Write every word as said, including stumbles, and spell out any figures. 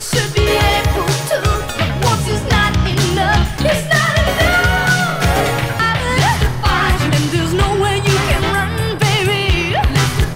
should be able to, but once is not enough. It's not enough. I live to find, and there's nowhere you can run, baby. Live to